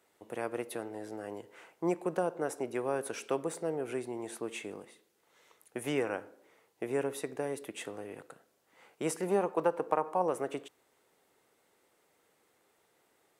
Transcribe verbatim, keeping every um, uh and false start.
приобретенные знания никуда от нас не деваются, что бы с нами в жизни ни случилось. Вера. Вера всегда есть у человека. Если вера куда-то пропала, значит,